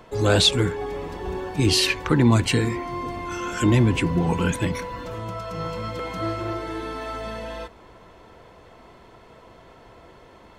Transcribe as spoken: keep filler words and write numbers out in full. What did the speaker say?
Lassiter, he's pretty much a, an image of Walt, I think.